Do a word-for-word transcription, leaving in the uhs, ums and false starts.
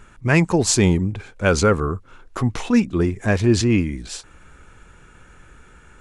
Mankell seemed, as ever, completely at his ease.